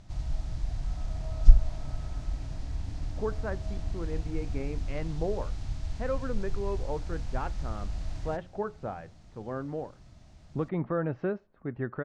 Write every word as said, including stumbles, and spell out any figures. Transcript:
courtside seats to an N B A game, and more. Head over to Michelob Ultra dot com slash courtside to learn more. Looking for an assist with your credit?